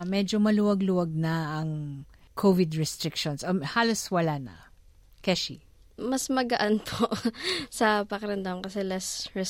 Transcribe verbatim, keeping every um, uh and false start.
medyo maluwag-luwag na ang COVID restrictions. Um, halos wala na. Keshi? Mas magaan po sa pakiramdam kasi less